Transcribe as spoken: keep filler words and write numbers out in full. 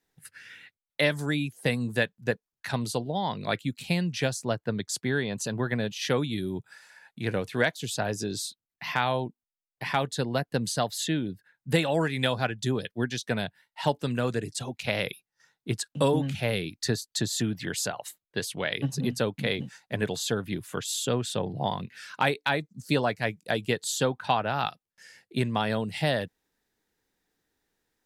everything that that comes along. Like, you can just let them experience, and we're going to show you, you know, through exercises how how to let them self-soothe. They already know how to do it. We're just going to help them know that it's okay. It's okay mm-hmm. to to soothe yourself this way. It's mm-hmm. it's okay, mm-hmm. and it'll serve you for so so long. I I feel like I I get so caught up in my own head.